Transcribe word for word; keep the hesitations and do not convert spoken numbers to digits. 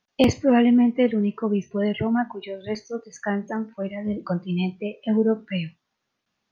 Es probablemente el único obispo de Roma cuyos restos descansan fuera del continente europeo.